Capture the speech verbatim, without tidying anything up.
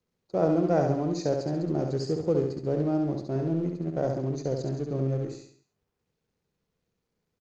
تو الان قهرمان شطرنج مدرسه خودتی، ولی من مطمئنم میتونی قهرمان شطرنج دنیا بشی.